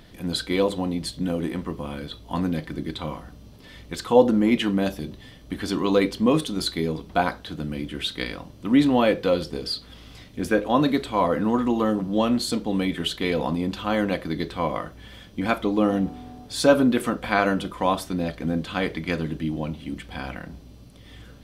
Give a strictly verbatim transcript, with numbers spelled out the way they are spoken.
and the scales one needs to know to improvise on the neck of the guitar. It's called the major method because it relates most of the scales back to the major scale. The reason why it does this is that on the guitar, in order to learn one simple major scale on the entire neck of the guitar, you have to learn seven different patterns across the neck and then tie it together to be one huge pattern.